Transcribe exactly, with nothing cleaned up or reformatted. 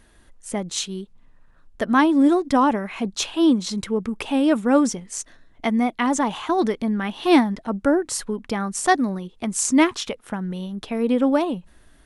said she, that my little daughter had changed into a bouquet of roses, and that as I held it in my hand, a bird swooped down suddenly and snatched it from me and carried it away.